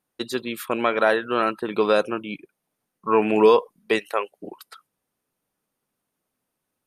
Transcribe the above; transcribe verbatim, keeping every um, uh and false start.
legge di riforma agraria durante il governo di Rómulo Betancourt.